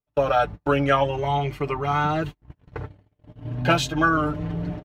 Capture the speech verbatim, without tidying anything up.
Thought I'd bring y'all along for the ride. Customer